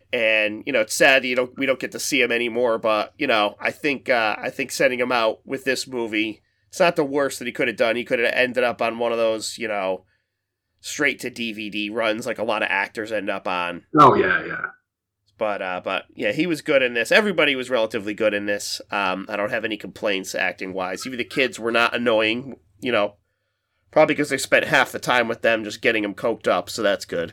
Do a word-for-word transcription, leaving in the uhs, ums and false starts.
And, you know, it's sad that you don't, we don't get to see him anymore, but, you know, I think uh, I think sending him out with this movie, it's not the worst that he could have done. He could have ended up on one of those, you know, straight to D V D runs like a lot of actors end up on. Oh, yeah, yeah. But, uh, but yeah, he was good in this. Everybody was relatively good in this. Um, I don't have any complaints acting-wise. Even the kids were not annoying, you know, probably because they spent half the time with them just getting them coked up, so that's good.